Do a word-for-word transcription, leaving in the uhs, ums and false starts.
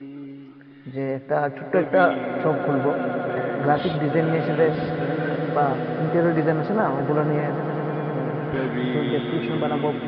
যে একটা ছোট্ট একটা শপ খুলবো, গ্রাফিক ডিজাইন নিয়ে এসে বা ইন্টেরিয়র ডিজাইন আছে না, ওইগুলো নিয়ে টিউশন বানাবো।